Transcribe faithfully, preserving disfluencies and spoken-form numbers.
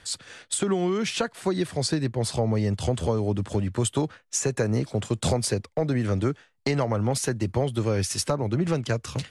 Selon eux, chaque foyer français dépensera en moyenne trente-trois euros de produits postaux cette année contre trente-sept en deux mille vingt-deux. Et normalement, cette dépense devrait rester stable en deux mille vingt-quatre.